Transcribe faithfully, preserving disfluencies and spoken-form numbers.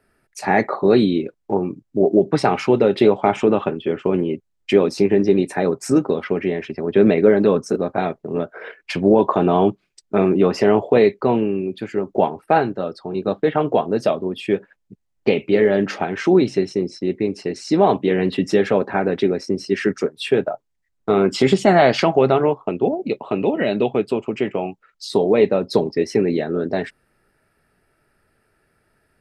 才可以，嗯，我我不想说的这个话说的很绝，说你只有亲身经历才有资格说这件事情。我觉得每个人都有资格发表评论，只不过可能，嗯，有些人会更就是广泛的从一个非常广的角度去给别人传输一些信息，并且希望别人去接受他的这个信息是准确的。嗯，其实现在生活当中很多有很多人都会做出这种所谓的总结性的言论，但是